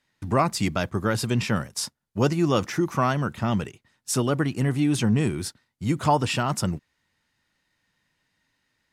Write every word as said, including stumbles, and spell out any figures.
Brought to you by Progressive Insurance. Whether you love true crime or comedy, celebrity interviews or news, you call the shots on